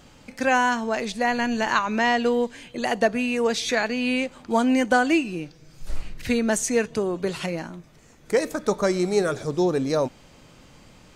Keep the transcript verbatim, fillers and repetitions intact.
ذكره وإجلالا لأعماله الأدبية والشعرية والنضالية في مسيرته بالحياة. كيف تقيمين الحضور اليوم؟